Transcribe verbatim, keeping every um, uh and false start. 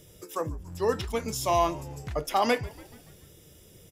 from George Clinton's song Atomic